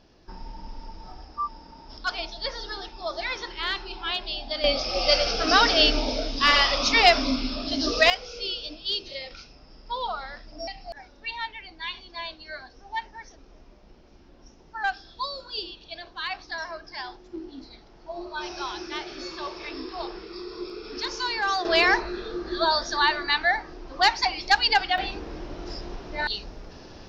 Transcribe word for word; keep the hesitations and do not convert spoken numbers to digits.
Okay, so this is really cool. There is an ad behind me that is that is promoting uh, a trip to the Red Sea in Egypt for three hundred ninety-nine euros for one person for a full week in a five-star hotel to Egypt. Oh my God, that is so freaking cool. Just so you're all aware, well, so I remember, the website is w w w dot